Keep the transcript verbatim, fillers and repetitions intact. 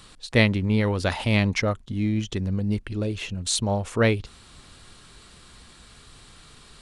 Standing near was a hand truck used in the manipulation of small freight.